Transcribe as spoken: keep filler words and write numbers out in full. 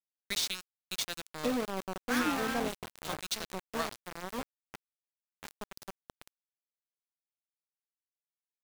appreciate each other more, um, help each other grow.